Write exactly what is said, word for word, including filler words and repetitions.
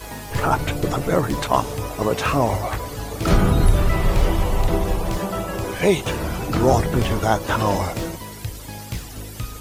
trapped at the very top of a tower. Fate brought me to that tower